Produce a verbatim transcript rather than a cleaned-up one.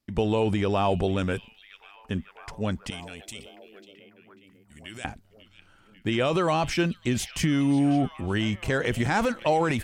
below the allowable limit in twenty nineteen. You can do that. The other option is to re-carry. If you haven't already